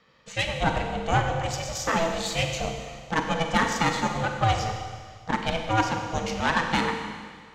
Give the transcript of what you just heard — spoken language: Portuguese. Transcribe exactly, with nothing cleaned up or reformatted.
Filho do agricultor não precisa sair do sítio para poder ter acesso a alguma coisa, para que ele possa continuar na terra.